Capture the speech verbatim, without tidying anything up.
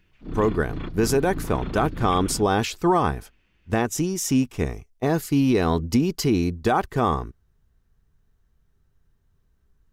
Program. Visit eckfeldt.com slash thrive. That's E C K F E L D T dot com.